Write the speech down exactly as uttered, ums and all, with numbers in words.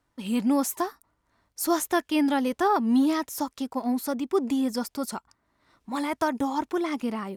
हेर्नुहोस् त! स्वास्थ्य केन्द्रले त मियाद सकिएको औषधि पो दिएजस्तो छ। मलाई त डर पो लागेर आयो।